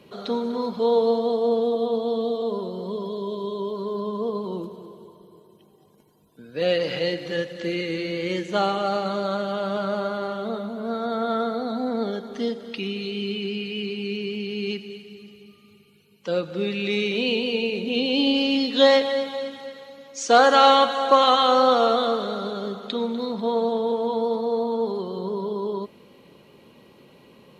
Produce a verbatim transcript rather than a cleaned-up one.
तुम हो वहदते ज़ात की तबलीग सरापा तुम हो।